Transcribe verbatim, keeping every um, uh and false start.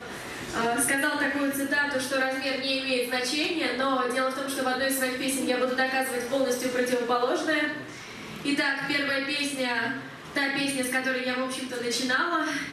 сказал такую цитату, что размер не имеет значения, но дело в том, что в одной из своих песен я буду доказывать полностью противоположное. Итак, первая песня, та песня, с которой я, в общем-то, начинала.